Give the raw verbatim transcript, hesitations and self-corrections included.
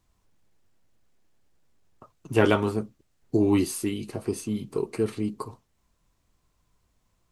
Ya hablamos de... Uy, sí, cafecito, qué rico.